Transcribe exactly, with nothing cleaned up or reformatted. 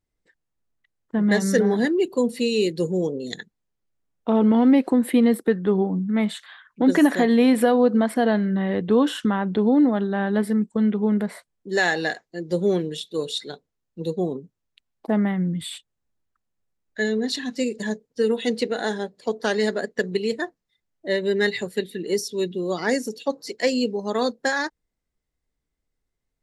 بس تمام. المهم يكون فيه دهون يعني. اه المهم يكون في نسبة دهون، ماشي. ممكن بالظبط. اخليه يزود مثلا دوش مع الدهون، ولا لازم يكون دهون بس؟ لا لا، دهون مش دوش، لا، دهون. تمام، مش. آه ماشي. هتيجي هتروح انت بقى هتحط عليها بقى تتبليها آه بملح وفلفل اسود، وعايزه تحطي اي بهارات بقى